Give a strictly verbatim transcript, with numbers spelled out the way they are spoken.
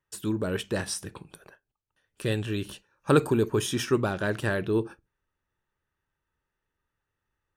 دور براش دست تکون دادن. کندریک حالا کوله پشتیش رو بغل کرد و